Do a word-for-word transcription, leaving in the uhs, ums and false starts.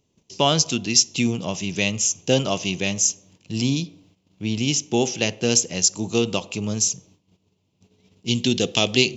response to this tune of events, turn of events, Lee released both letters as Google documents into the public